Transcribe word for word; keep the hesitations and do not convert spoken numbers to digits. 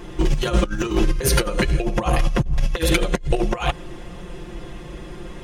Yeah, blue, it's gonna be alright. It's gonna be alright.